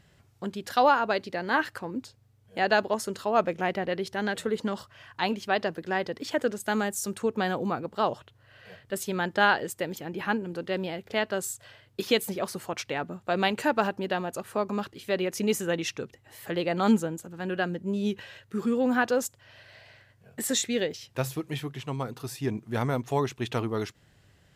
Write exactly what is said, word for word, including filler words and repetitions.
Und die Trauerarbeit, die danach kommt, ja, da brauchst du einen Trauerbegleiter, der dich dann natürlich noch eigentlich weiter begleitet. Ich hätte das damals zum Tod meiner Oma gebraucht, dass jemand da ist, der mich an die Hand nimmt und der mir erklärt, dass ich jetzt nicht auch sofort sterbe. Weil mein Körper hat mir damals auch vorgemacht, ich werde jetzt die Nächste sein, die stirbt. Völliger Nonsens. Aber wenn du damit nie Berührung hattest, ist es schwierig. Das würde mich wirklich nochmal interessieren. Wir haben ja im Vorgespräch darüber gesprochen.